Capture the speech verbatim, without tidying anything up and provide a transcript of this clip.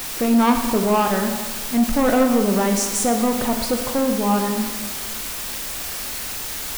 Drain off the water and pour over the rice several cups of cold water.